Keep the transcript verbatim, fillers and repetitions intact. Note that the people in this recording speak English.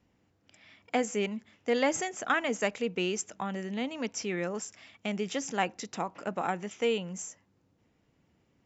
As in, the lessons aren't exactly based on the learning materials and they just like to talk about other things.